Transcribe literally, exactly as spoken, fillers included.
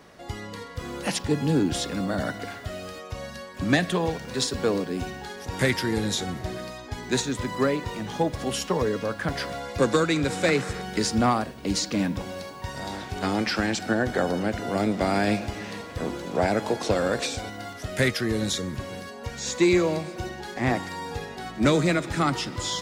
That's good news in America. Mental disability. For patriotism. This is the great and hopeful story of our country. Perverting the faith is not a scandal. Uh, non-transparent government run by radical clerics. For patriotism. Steele Act. No hint of conscience.